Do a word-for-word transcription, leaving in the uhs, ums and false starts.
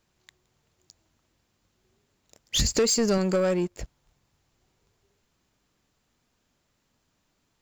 шестой сезон говорит